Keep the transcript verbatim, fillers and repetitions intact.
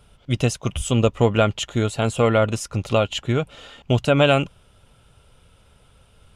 Vites kutusunda problem çıkıyor, sensörlerde sıkıntılar çıkıyor. Muhtemelen